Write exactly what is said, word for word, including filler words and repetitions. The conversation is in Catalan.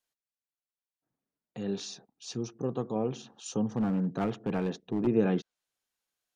Els seus protocols són fonamentals per a l'estudi de la història.